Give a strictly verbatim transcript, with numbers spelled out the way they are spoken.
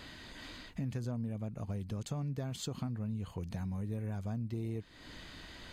انتظار می رود آقای داتون در سخنرانی خود در مورد روند